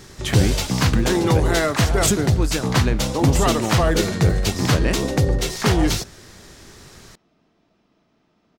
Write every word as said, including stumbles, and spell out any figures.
tuer plus de rivales. Se poser un problème non seulement euh, pour les baleines,